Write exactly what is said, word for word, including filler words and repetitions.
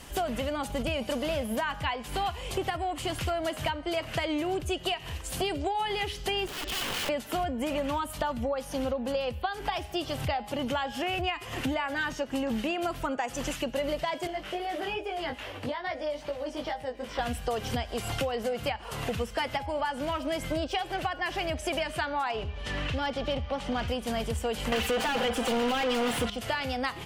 пятьсот девяносто девять рублей за кольцо. Итого общая стоимость комплекта лютики всего лишь тысяча пятьсот девяносто восемь рублей. Фантастическое предложение для наших любимых, фантастически привлекательных телезрительниц. Я надеюсь, что вы сейчас этот шанс точно используете. Упускать такую возможность нечестно по отношению к себе самой. Ну а теперь посмотрите на эти сочные цвета. Обратите внимание на сочетание, на